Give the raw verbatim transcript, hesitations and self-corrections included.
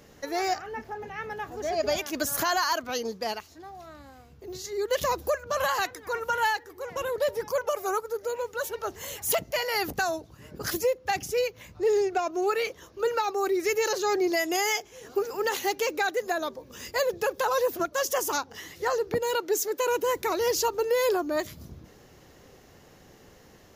انا كمان عام ناخذ هي بايت لي بالسخانه أربعين البارح. شنو نجي ونتعب كل مره هكا كل مره هكا كل مره ولادي كل مره نرقدوا ندوروا بلاصه ستة آلاف تو خديت تاكسي للمعموري ومن المعموري زيد يرجعوني لهنا ونحن هكا قاعدين نلعبوا. انا الدم تاعي ثمنطاش تسعة يا ربي ربي سويترات هكا علاش عملنا لهم يا اخي.